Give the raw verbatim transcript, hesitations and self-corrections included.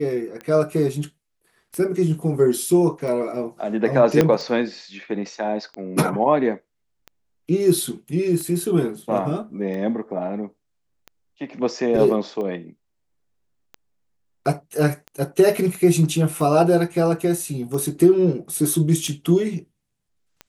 que é aquela que a gente. Sabe que a gente conversou, cara, há, Ali há um daquelas tempo? equações diferenciais com memória? Isso, isso, isso mesmo. Tá, Aham. lembro, claro. O que que você É, avançou aí? A, a, a técnica que a gente tinha falado era aquela que é assim: você tem um. Você substitui.